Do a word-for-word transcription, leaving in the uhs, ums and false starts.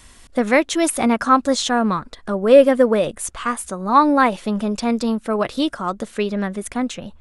The virtuous and accomplished Charlemont, a Whig of the Whigs, passed a long life in contending for what he called the freedom of his country.